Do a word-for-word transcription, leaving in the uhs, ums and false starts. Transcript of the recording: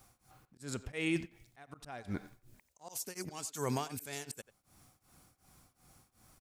This is a paid advertisement. Allstate wants to remind fans that